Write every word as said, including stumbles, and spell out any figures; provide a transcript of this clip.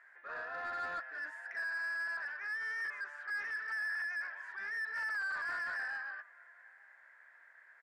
Up the sky is a sweet land, sweet land.